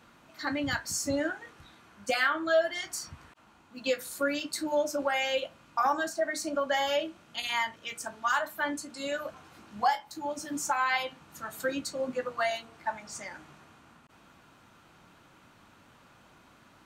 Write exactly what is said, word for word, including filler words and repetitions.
coming up soon. Download it. We give free tools away almost every single day, and it's a lot of fun to do. What Tools Inside for a free tool giveaway coming soon.